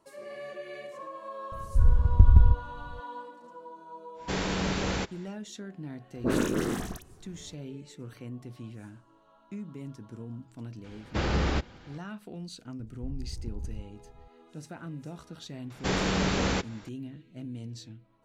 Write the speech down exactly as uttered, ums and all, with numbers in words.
Je luistert naar het thema Touché Sorgente Viva. U bent de bron van het leven. Laaf ons aan de bron die stilte heet. Dat we aandachtig zijn voor in dingen en mensen.